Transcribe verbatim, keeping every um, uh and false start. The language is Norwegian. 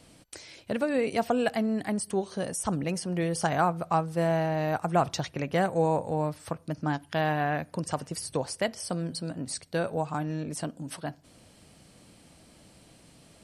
Ja, det var jo i hvert fall en, en stor samling, som du sier, av, av, av lavkirkelige og, og folk med et mer konservativt ståsted som, som ønskte å ha en litt sånn omforent